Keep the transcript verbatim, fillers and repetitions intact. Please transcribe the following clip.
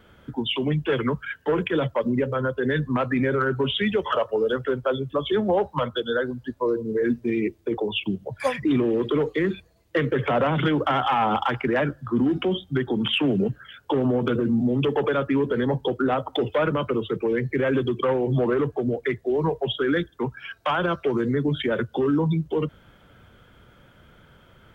consumo interno, porque las familias van a tener más dinero en el bolsillo para poder enfrentar la inflación o mantener algún tipo de nivel de, de consumo. Y lo otro es empezar a, a, a crear grupos de consumo, como desde el mundo cooperativo tenemos COPLAB, COFARMA, pero se pueden crear desde otros modelos como Econo o Selecto para poder negociar con los importadores